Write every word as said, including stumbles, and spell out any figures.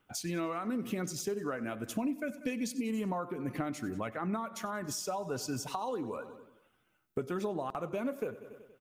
So, you know, I'm in Kansas City right now, the twenty-fifth biggest media market in the country. Like, I'm not trying to sell this as Hollywood, but there's a lot of benefit